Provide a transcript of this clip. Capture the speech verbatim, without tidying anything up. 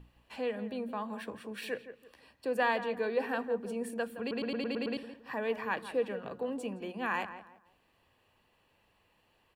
黑人病房和手术室。就在这个约翰霍普金斯的弗利海瑞塔确诊了宫颈鳞癌。